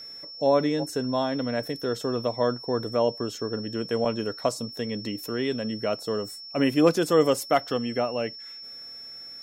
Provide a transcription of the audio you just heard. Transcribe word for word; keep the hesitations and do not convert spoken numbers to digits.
audience in mind? I mean, I think there are sort of the hardcore developers who are going to be doing, they want to do their custom thing in D three, and then you've got sort of, I mean, if you looked at sort of a spectrum, you've got like